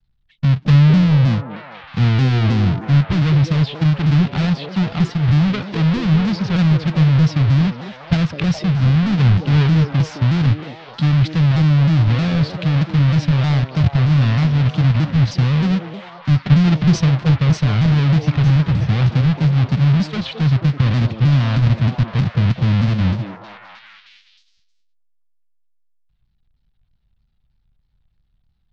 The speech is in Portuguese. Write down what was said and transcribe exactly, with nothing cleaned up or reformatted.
Então, eu vou assistir muito bem. Aí assisti a segunda, eu não lembro sinceramente se eu a segunda, parece que é a segunda, que é a terceira, que eles estão lá no universo, que ele começa lá a cortar uma árvore, que ninguém consegue, e como ele consegue cortar essa árvore, ele fica muito forte, alguma coisa do tipo. Isso que eu assisti essa temporada, que tem uma árvore que ele está cortando com ele novo.